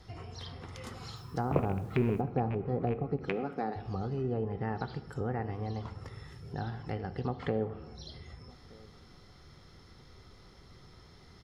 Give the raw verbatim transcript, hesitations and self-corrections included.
Đó là khi mình bắt ra thì đây có cái cửa bắt ra này, mở cái dây này ra bắt cái cửa ra này nha anh em. Đó, đây là cái móc treo.